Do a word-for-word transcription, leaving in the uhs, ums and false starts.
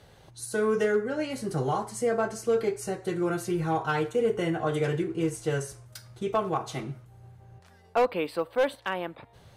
So there really isn't a lot to say about this look, except if you want to see how I did it, then all you gotta do is just keep on watching. Okay, so first I am